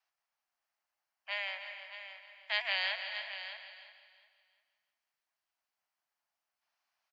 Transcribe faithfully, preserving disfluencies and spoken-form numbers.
Mm, ujú, ujú.